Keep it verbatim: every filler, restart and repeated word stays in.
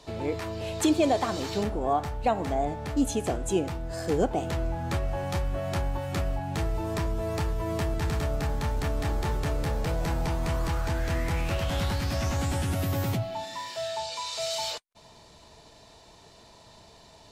今天的大美中国，让我们一起走进河北。